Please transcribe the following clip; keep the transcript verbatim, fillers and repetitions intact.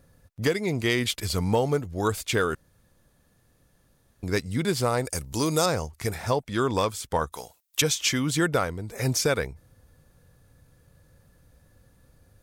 Getting engaged is a moment worth cherishing that you design at Blue Nile can help your love sparkle. Just choose your diamond and setting.